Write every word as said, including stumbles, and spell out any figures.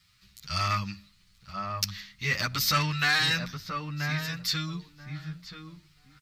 Um, um, yeah, episode nine, yeah, episode nine, season two, season two.